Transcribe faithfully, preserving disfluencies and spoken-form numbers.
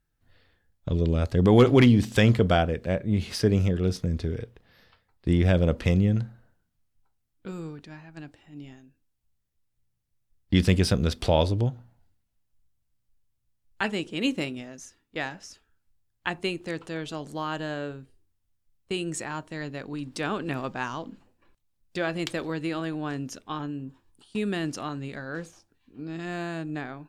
a little out there. But what what do you think about it? You sitting here listening to it, do you have an opinion? Ooh, do I have an opinion? Do you think it's something that's plausible? I think anything is, yes. I think that there's a lot of things out there that we don't know about. Do I think that we're the only ones on humans on the earth? Uh, no.